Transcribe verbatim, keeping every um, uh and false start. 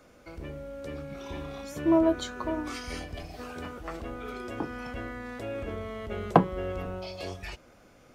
З молочком.